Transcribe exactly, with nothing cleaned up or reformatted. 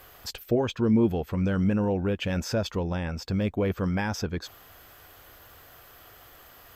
forced removal from their mineral-rich ancestral lands to make way for massive expansion.